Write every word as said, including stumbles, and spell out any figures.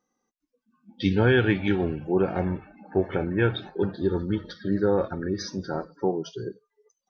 Die neue Regierung wurde am proklamiert und ihren Mitgliedern am nächsten Tag vorgestellt.